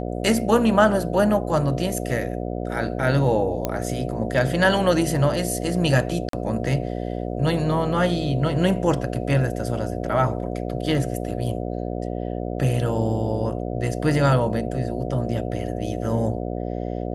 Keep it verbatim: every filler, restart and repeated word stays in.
es bueno y malo, es bueno cuando tienes que al- algo así, como que al final uno dice, no, es, es mi gatito, ponte, no, hay- no, no hay, no, no importa que pierda estas horas de trabajo, porque tú quieres que esté bien, pero después llega el momento y dices, puta, un día perdido,